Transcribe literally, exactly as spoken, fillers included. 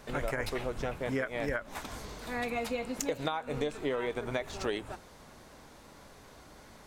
Okay. So he'll jump in. Yeah, yeah. All right, guys. Yeah, just. If not in this area, then the next street.